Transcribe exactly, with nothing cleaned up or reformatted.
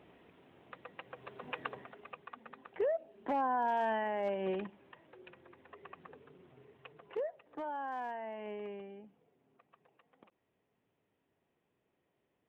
Goodbye. Goodbye.